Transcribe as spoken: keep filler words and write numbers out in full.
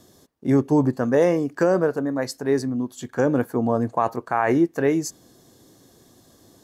YouTube também, câmera também mais treze minutos de câmera, filmando em quatro K aí, três